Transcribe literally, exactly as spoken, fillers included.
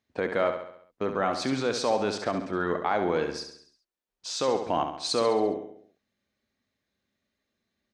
pickup for the Browns. As soon as I saw this come through, I was so pumped. So